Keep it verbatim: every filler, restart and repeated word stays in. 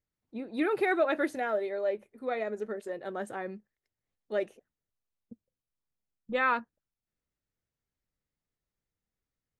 You you don't care about my personality or like who I am as a person unless I'm like yeah.